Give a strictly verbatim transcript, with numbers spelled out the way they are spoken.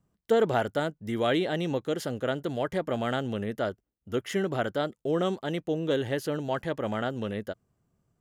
उत्तर भारतांत दिवाळी आनी मकर संक्रांत मोठ्या प्रमाणांत मनयतात, दक्षिण भारतांत ओणम आनी पोंगल हे सण मोठ्या प्रमाणांत मनयतात.